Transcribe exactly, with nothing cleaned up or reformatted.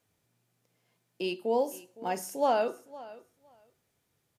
equals my slope